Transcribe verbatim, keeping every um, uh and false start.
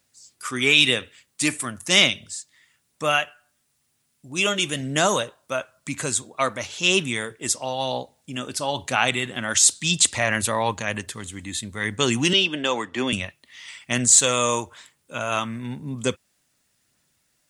creative, different things. But we don't even know it, but because our behavior is all, you know, it's all guided, and our speech patterns are all guided towards reducing variability. We didn't even know we're doing it. And so um, the